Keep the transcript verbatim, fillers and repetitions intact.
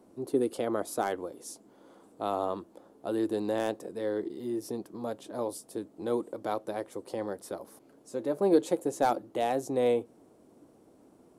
into the camera sideways. Um, other than that, there isn't much else to note about the actual camera itself. So definitely go check this out, Dasne